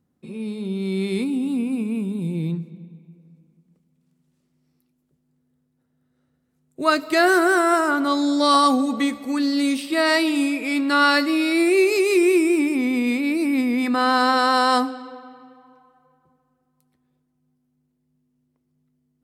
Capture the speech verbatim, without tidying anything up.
وكان الله بكل شيء عليما.